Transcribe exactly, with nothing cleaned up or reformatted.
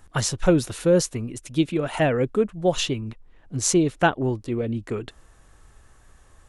I suppose the first thing is to give your hair a good washing and see if that will do any good.